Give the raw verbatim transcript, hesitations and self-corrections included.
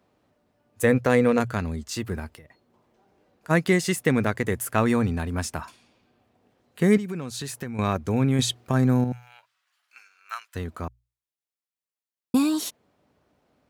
全体の中の一部だけ、会計システムだけで使うようになりました。経理部のシステムは導入失敗の、なんていうか。